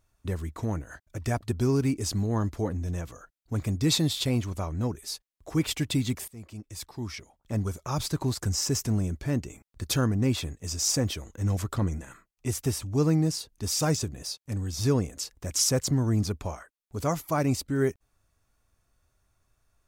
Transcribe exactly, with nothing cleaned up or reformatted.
At every corner, adaptability is more important than ever. When conditions change without notice, quick strategic thinking is crucial. And with obstacles consistently impending, determination is essential in overcoming them. It's this willingness, decisiveness, and resilience that sets Marines apart. With our fighting spirit,